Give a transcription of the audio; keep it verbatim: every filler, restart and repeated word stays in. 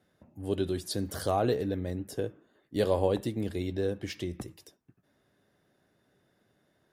wurde durch zentrale Elemente Ihrer heutigen Rede bestätigt.